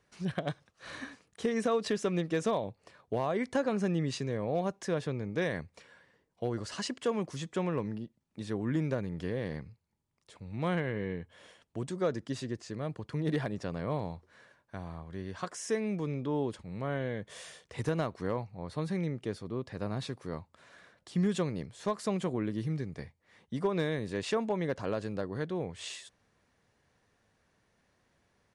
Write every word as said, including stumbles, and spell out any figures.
케이 사오칠삼님께서 와 일타 강사님이시네요. 하트 하셨는데 어 이거 사십 점을 구십 점을 넘기 이제 올린다는 게 정말 모두가 느끼시겠지만 보통 일이 아니잖아요. 아, 우리 학생분도 정말 대단하고요. 어, 선생님께서도 대단하시고요. 김유정님, 수학 성적 올리기 힘든데 이거는 이제 시험 범위가 달라진다고 해도 시...